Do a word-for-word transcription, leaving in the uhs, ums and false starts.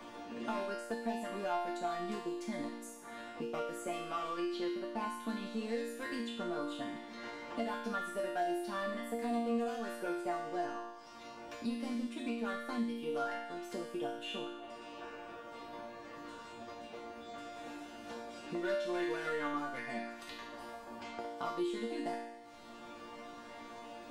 Oh, it's the present we offer to our new lieutenants. We bought the same model each year for the past twenty years for each promotion. It optimizes everybody's time, and it's the kind of thing that always goes down well. You can contribute to our fund if you like, or still a few dollars short. Congratulate Larry on my behalf. I'll be sure to do that.